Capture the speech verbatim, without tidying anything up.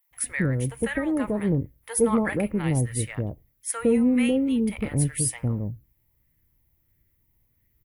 Marriage, the federal government does not recognize this yet, so you may need to answer single.